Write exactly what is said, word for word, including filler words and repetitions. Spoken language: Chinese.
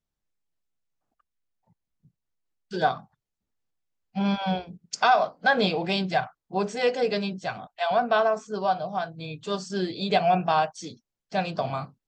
是啊，嗯，啊，那你我跟你讲，我直接可以跟你讲啊，两万八到四万的话，你就是以两万八计，这样你懂吗？